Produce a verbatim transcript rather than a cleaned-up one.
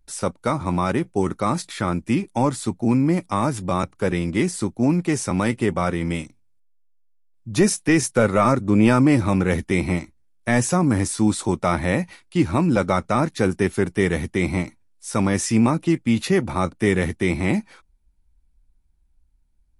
सबका हमारे पॉडकास्ट शांति और सुकून में आज बात करेंगे सुकून के समय के बारे में। जिस तेज तर्रार दुनिया में हम रहते हैं, ऐसा महसूस होता है कि हम लगातार चलते फिरते रहते हैं, समय सीमा के पीछे भागते रहते हैं